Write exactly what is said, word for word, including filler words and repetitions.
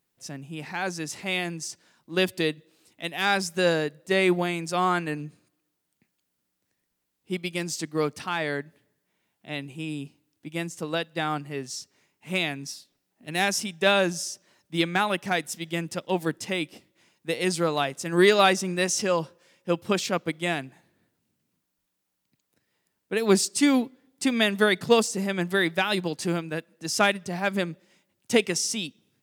and he has his hands lifted. And as the day wanes on and he begins to grow tired, and he begins to let down his hands. And as he does, the Amalekites begin to overtake the Israelites. And realizing this, he'll he'll push up again. But it was two, two men very close to him and very valuable to him that decided to have him take a seat